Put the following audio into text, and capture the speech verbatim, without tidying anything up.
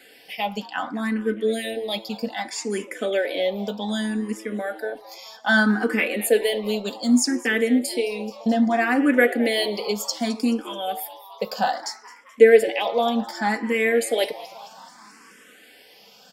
have the outline of the balloon, like you can actually color in the balloon with your marker. Um, okay, and so then we would insert that into, and then what I would recommend is taking off the cut. There is an outline cut there, so like